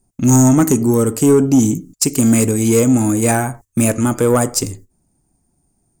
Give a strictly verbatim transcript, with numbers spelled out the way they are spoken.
Moo ma kiguro ki odi ci kimedo iye moo yaa mit ma pe wacci.